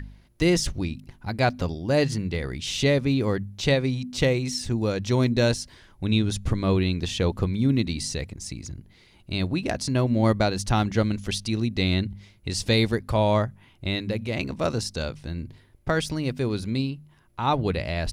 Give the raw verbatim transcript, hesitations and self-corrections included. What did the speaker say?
This week, I got the legendary Chevy or Chevy Chase, who uh, joined us when he was promoting the show Community's second season. And we got to know more about his time drumming for Steely Dan, his favorite car, and a gang of other stuff. And personally, if it was me, I would have asked